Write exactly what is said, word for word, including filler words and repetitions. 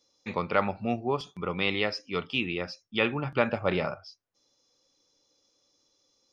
Encontramos musgos, bromelias y orquídeas, y algunas plantas variadas.